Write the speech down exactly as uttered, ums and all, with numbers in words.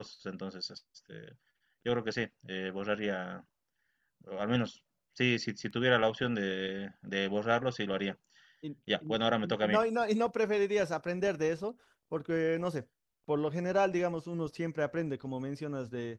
entonces este, yo creo que sí, eh, borraría, o al menos, sí, si, si tuviera la opción de, de borrarlo, sí lo haría. Y, Ya, y- bueno, ahora me toca a y mí. no, y no, y no preferirías aprender de eso, porque no sé, por lo general, digamos, uno siempre aprende, como mencionas, de,